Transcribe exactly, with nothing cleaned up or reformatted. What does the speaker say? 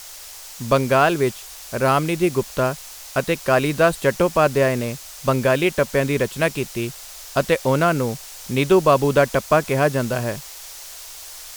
ਬੰਗਾਲ ਵਿੱਚ, ਰਾਮਨਿਧੀ ਗੁਪਤਾ ਅਤੇ ਕਾਲੀਦਾਸ ਚੱਟੋਪਾਧਿਆਏ ਨੇ ਬੰਗਾਲੀ ਟੱਪਿਆਂ ਦੀ ਰਚਨਾ ਕੀਤੀ ਅਤੇ ਉਹਨਾਂ ਨੂੰ ਨਿਧੂ ਬਾਬੂ ਦਾ ਟੱਪਾ ਕਿਹਾ ਜਾਂਦਾ ਹੈ।